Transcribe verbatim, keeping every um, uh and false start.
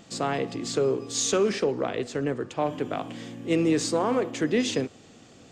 society. So social rights are never talked about. In the Islamic tradition,